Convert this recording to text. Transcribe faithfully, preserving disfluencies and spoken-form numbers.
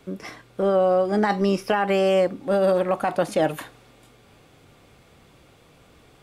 În administrare Locatoserv.